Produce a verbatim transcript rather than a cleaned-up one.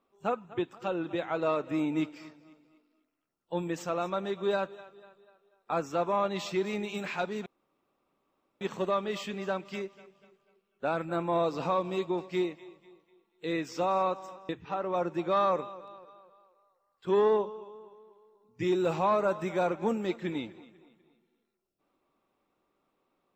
ثبت قلبی علی دینک. ام سلمه میگوید از زبان شیرین این حبیب خدا میشنیدم که در نمازها میگفت که ای ذات پروردگار، تو دلها را دیگرگون میکنی،